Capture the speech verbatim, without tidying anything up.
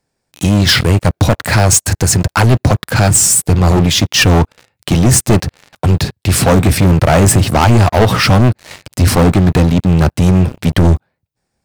E-Schräger Podcast. Das sind alle Podcasts der Maholi Shit Show gelistet. Und die Folge vierunddreißig war ja auch schon die Folge mit der lieben Nadine, wie du